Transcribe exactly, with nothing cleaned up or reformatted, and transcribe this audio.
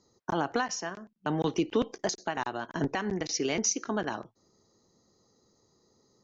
A la plaça, la multitud esperava en tant de silenci com a dalt.